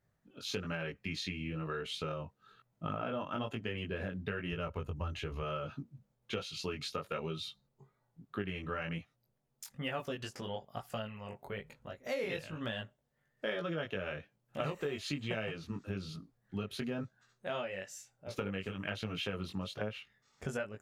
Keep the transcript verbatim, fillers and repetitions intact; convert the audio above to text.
cinematic D C universe. So uh, I don't I don't think they need to dirty it up with a bunch of uh, Justice League stuff that was gritty and grimy. Yeah, hopefully just a little a fun, little quick, like, hey, yeah. it's Superman. Hey, look at that guy. I hope they C G I his his lips again. Oh yes. Instead of making him asking him to shave his mustache. Because that looks